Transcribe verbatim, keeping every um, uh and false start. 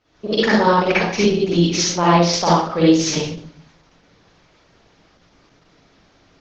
economic activity is livestock raising.